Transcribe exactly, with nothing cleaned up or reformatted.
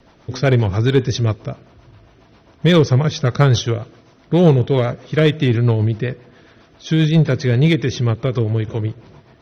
鎖も外れてしまった。目を覚ました看守は、牢の戸が開いているのを見て、囚人たちが逃げてしまったと思い込み、